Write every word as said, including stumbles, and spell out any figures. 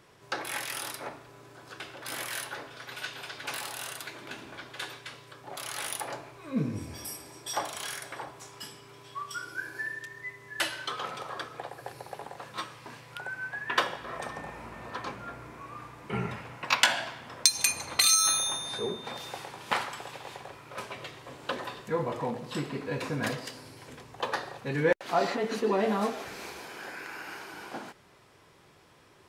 Mm. Så. Jobbarkompis fick ett sms. Är du I take it away now.